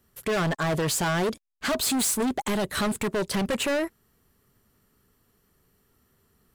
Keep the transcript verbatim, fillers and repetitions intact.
on either side helps you sleep at a comfortable temperature?